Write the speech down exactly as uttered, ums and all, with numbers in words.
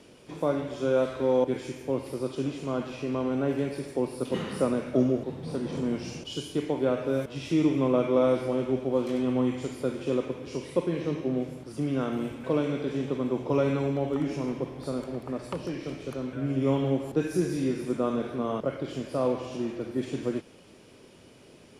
Chwalić, że jako pierwsi w Polsce zaczęliśmy, a dzisiaj mamy najwięcej w Polsce podpisanych umów. Podpisaliśmy już wszystkie powiaty. Dzisiaj równolegle z mojego upoważnienia moi przedstawiciele podpiszą sto pięćdziesiąt umów z gminami. Kolejny tydzień to będą kolejne umowy. Już mamy podpisanych umów na sto sześćdziesiąt siedem milionów. Decyzji jest wydanych na praktycznie całość, czyli te dwieście dwadzieścia